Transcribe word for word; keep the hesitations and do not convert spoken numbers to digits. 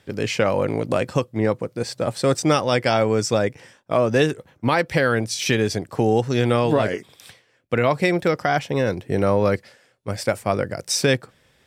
to the show and would like hook me up with this stuff. So it's not like I was like, oh, this my parents' shit isn't cool, you know? Right. Like, but it all came to a crashing end, you know? Like my stepfather got sick.